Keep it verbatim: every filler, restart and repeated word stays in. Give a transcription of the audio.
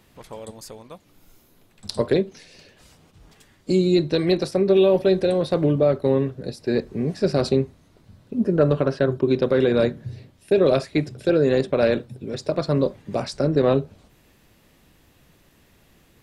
Por favor, un segundo. Ok. Y mientras tanto en la offlane tenemos a Bulba con este Nyx Assassin intentando harasear un poquito a Pagliai. Cero last hit, cero denies para él. Lo está pasando bastante mal.